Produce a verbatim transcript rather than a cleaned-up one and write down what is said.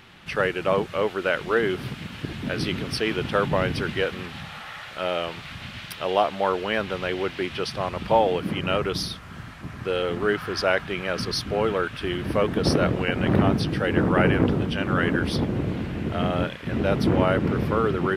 traded over that roof. As you can see, the turbines are getting um, a lot more wind than they would be just on a pole. If you notice, the roof is acting as a spoiler to focus that wind and concentrate it right into the generators. Uh, and that's why I prefer the roof